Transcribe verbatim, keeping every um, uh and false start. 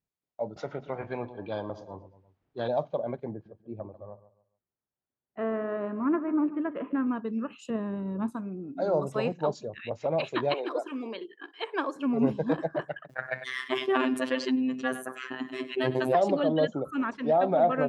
او بتسافري تروحي فين وترجعي مثلا؟ يعني اكتر اماكن بتسافريها مثلا؟ آه ما انا زي ما قلت لك احنا ما بنروحش آه، مثلا ايوه ما بتروحوش مصايف او كده. مصيف، بس انا اقصد احنا يعني احنا اسره ممله. احنا اسره ممله. احنا ما بنسافرش نتفسح. احنا ما يا نتفسحش عم جوه البلد خلصنا، اصلا عشان يا عم نسافر بره. احنا